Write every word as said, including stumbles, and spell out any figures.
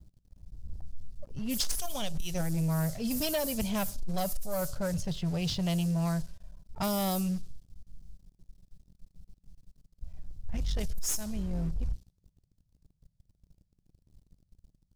you just don't want to be there anymore. You may not even have love for our current situation anymore. Um, actually, for some of you,